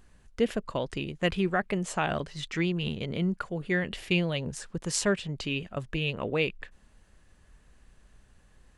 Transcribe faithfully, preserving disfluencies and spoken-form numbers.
difficulty that he reconciled his dreamy and incoherent feelings with the certainty of being awake.